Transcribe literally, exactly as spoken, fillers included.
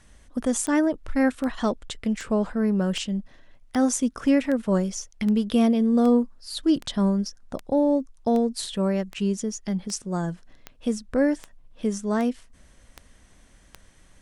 With a silent prayer for help to control her emotion, Elsie cleared her voice and began in low, sweet tones the old, old story of Jesus and his love, his birth, his life,